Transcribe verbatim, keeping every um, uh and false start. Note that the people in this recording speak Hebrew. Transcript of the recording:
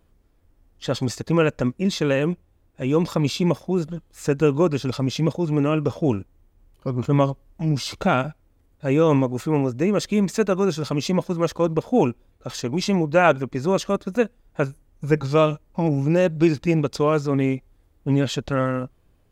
כשאנחנו מסתכלים על התמעיל שלהם, היום חמישים אחוז, סדר גודל של חמישים אחוז מנוהל בחול. כלומר, מושקע, היום הגופים המוסדיים משקיעים סדר גודל של חמישים אחוז מהשקעות בחול, כך שמי שמודאג ופיזור השקעות וזה, אז זה כבר מובנה בלתי בצורה הזו, אני מניח שאתה